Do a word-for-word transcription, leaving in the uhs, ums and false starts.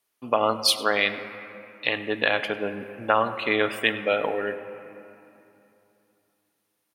Bond's reign ended after the Nuncio Themba ordered.